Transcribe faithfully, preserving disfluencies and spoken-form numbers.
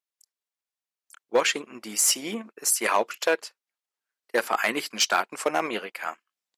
Washington D C ist die Hauptstadt der Vereinigten Staaten von Amerika.